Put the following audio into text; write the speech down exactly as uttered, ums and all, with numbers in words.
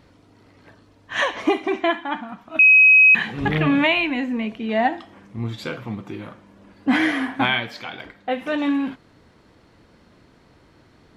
Nou, wat gemeen is Nicky, hè? Dat moest ik zeggen van Mattia. Nee, het is kei lekker. Even een...